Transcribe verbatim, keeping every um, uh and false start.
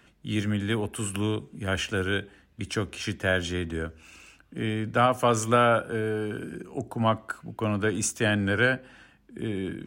yirmili otuzlu yaşları birçok kişi tercih ediyor. Daha fazla okumak bu konuda isteyenlere